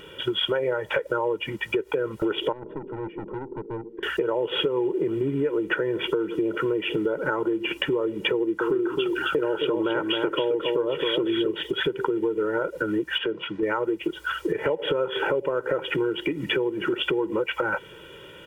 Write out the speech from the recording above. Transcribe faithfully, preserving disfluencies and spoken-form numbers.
some A I technology to get them response information pretty quickly. It also immediately transfers the information of that outage to our utility crews. It also maps the calls for us so we know specifically where they're at and the extent of the outages. It helps us help our customers get utilities restored much faster.